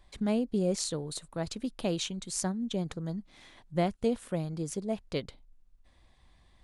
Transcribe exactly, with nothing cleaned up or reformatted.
It may be a source of gratification to some gentlemen that their friend is elected.